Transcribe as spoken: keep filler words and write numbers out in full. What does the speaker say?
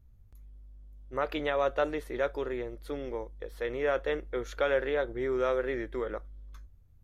Makina bat aldiz irakurri entzungo zenidaten Euskal Herriak bi udaberri dituela.